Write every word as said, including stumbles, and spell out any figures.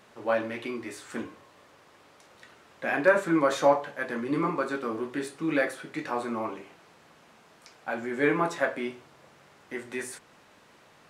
while making this film. The entire film was shot at a minimum budget of rupees two lakh fifty thousand only. I'll be very much happy if this